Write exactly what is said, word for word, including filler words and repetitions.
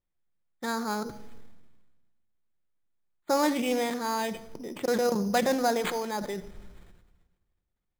हाँ हाँ, समझ गई मैं। हाँ, छोटे बटन वाले फोन आते।